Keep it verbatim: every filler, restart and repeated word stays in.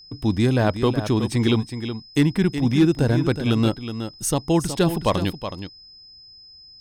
പുതിയ ലാപ്ടോപ്പ് ചോദിച്ചെങ്കിലും എനിക്കൊരു പുതിയത് തരാൻ പറ്റില്ലെന്ന് സപ്പോർട്ട് സ്റ്റാഫ് പറഞ്ഞു.